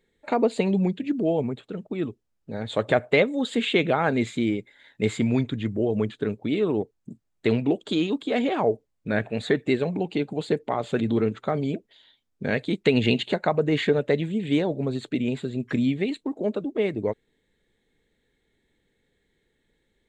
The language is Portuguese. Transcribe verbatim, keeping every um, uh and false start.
acaba sendo muito de boa, muito tranquilo, né? Só que até você chegar nesse, nesse muito de boa, muito tranquilo, tem um bloqueio que é real, né? Com certeza é um bloqueio que você passa ali durante o caminho, né? Que tem gente que acaba deixando até de viver algumas experiências incríveis por conta do medo, igual